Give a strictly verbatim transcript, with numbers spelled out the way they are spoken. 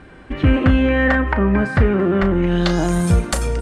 ki iya rafa masoya.